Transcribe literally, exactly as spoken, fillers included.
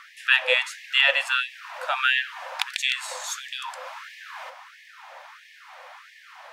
package there is a command which is sudo